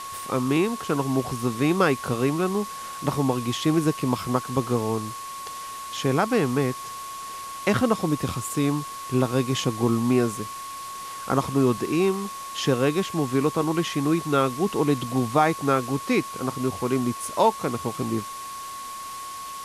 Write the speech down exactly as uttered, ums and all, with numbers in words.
לפעמים כשאנחנו מוחזבים מהעיקרים לנו, אנחנו מרגישים את זה כמחנק בגרון. שאלה באמת, איך אנחנו מתייחסים לרגש הגולמי הזה? אנחנו יודעים שרגש מוביל אותנו לשינוי התנהגות או לתגובה התנהגותית. אנחנו יכולים לצעוק, אנחנו יכולים